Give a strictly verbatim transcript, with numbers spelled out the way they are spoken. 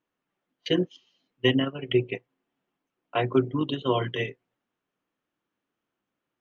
Since they never decay, I could do this all day.